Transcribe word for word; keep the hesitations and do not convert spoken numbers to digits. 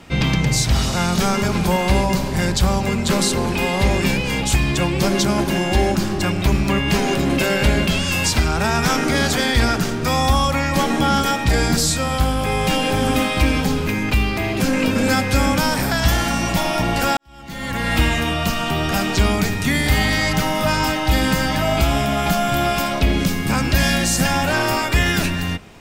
사랑하면 뭐해 정 혼자서 뭐해 순정만져고 장 눈물뿐인데 사랑한 게 죄야 너를 원망하겠어 나 떠나 행복하기를 간절히 기도할게요 단 내 사랑